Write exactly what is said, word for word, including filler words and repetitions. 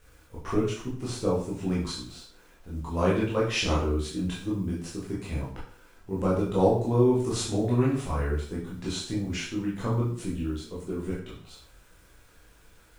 approached with the stealth of lynxes, and glided like shadows into the midst of the camp, where by the dull glow of the smoldering fires they could distinguish the recumbent figures of their victims.